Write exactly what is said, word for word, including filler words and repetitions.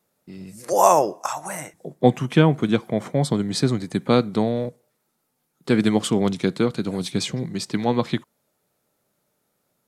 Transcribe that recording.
Waouh! Ah ouais! En tout cas, on peut dire qu'en France, en deux mille seize, on n'était pas dans... T'avais des morceaux revendicateurs, t'avais des revendications, mais c'était moins marqué.